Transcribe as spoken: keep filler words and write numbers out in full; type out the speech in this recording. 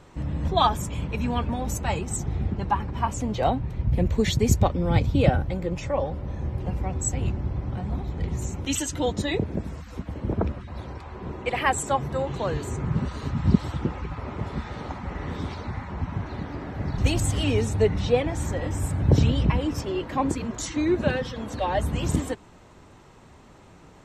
Plus, if you want more space, the back passenger can push this button right here and control the front seat. I love this. This is cool too. It has soft door close. This is the Genesis G eighty. It comes in two versions, guys. This is a